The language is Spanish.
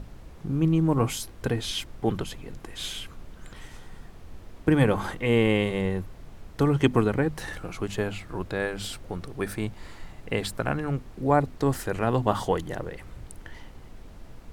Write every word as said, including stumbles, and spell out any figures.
mínimo los tres puntos siguientes. Primero, eh, todos los equipos de red, los switches, routers, puntos wifi, estarán en un cuarto cerrado bajo llave.